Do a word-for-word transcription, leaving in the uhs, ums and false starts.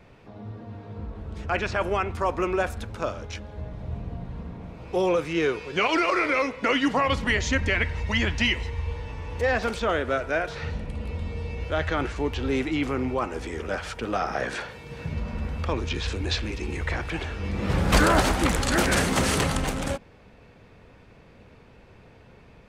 I just have one problem left to purge. All of you. No, no, no, no! No, you promised me a ship, Danik. We had a deal. Yes, I'm sorry about that. But I can't afford to leave even one of you left alive. Apologies for misleading you, Captain.